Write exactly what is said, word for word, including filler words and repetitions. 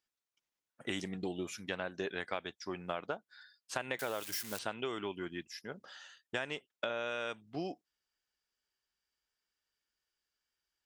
eğiliminde oluyorsun genelde rekabetçi oyunlarda. Sen ne kadar düşünmesen de öyle oluyor diye düşünüyorum. Yani e, bu